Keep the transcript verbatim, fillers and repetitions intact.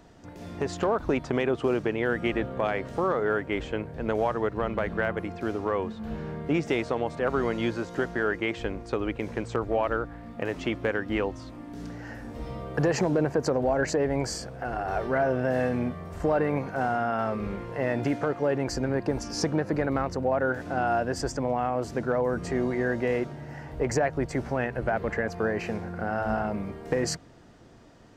Historically, tomatoes would have been irrigated by furrow irrigation and the water would run by gravity through the rows. These days, almost everyone uses drip irrigation so that we can conserve water and achieve better yields. Additional benefits are the water savings. Uh, rather than flooding um, and deep percolating significant, significant amounts of water, uh, this system allows the grower to irrigate exactly to plant evapotranspiration. Um, basically,